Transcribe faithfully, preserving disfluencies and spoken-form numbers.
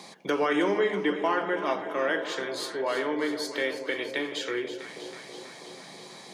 The Wyoming Department of Corrections, Wyoming State Penitentiary,